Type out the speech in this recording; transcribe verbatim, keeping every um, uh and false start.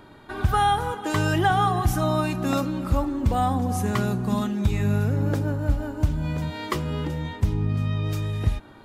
Vỡ từ lâu rồi tưởng không bao giờ còn nhớ.